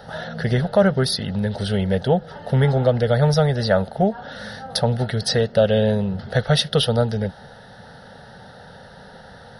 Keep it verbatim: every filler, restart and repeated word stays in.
그게 효과를 볼 수 있는 구조임에도 국민 공감대가 형성이 되지 않고 정부 교체에 따른 백팔십 도 전환되는